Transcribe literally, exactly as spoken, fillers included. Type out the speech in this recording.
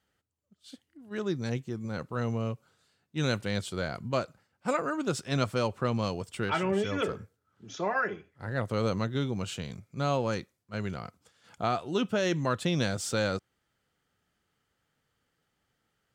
She's really naked in that promo. You don't have to answer that, but I don't remember this N F L promo with Trish. I don't either. I'm sorry. I gotta throw that in my Google machine. No, wait, maybe not. Uh, Lupe Martinez says,